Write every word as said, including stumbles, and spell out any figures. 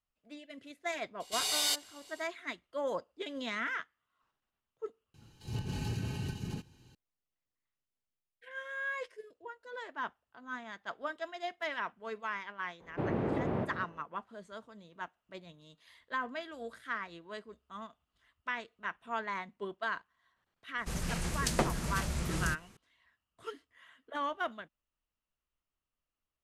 ดีเป็นพิเศษบอกว่าเออเขาจะได้หายโกรธอย่างเงี้ยคุณใช่คืออ้วนก็เลยแบบอะไรอ่ะแต่อ้วนก็ไม่ได้ไปแบบโวยวายอะไรนะแต่แค่จำอ่ะว่าเพอร์เซอร์คนนี้แบบเป็นอย่างนี้เราไม่รู้ใครเว้ยคุณเออไปแบบพอแลนด์ปุ๊บอ่ะผ่านไปสักวันสองวันมั้งคุณแล้วแบบเหมือน